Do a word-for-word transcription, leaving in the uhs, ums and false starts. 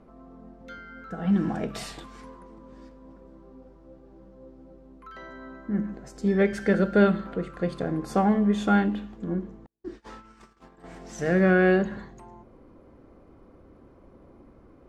Dynamite. Hm, das T-Rex-Gerippe durchbricht einen Zaun, wie scheint. Hm. Sehr geil.